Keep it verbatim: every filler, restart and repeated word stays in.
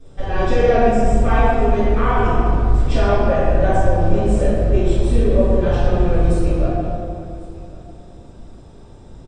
Nigeria uses five women army to childbirth. That's on Minset, page two of the National Human newspaper.